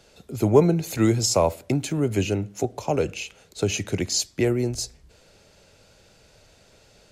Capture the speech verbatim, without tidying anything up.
The woman threw herself into revision for college so she could experience